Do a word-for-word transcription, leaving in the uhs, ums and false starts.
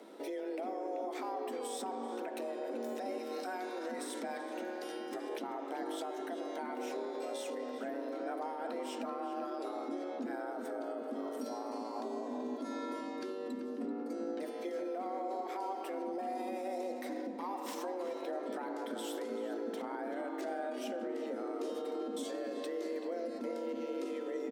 You know how to supplicate with faith and respect. From climax of compassion, the sweet rain of Adhisthana never will fall. If you know how to make offering with your practice, the entire treasury of Siddhi will be